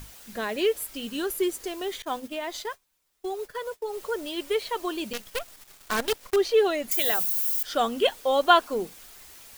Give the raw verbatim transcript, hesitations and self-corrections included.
গাড়ির স্টিরিও সিস্টেমের সঙ্গে আসা পুঙ্খানুপুঙ্খ নির্দেশাবলী দেখে আমি খুশি হয়েছিলাম, সঙ্গে অবাকও।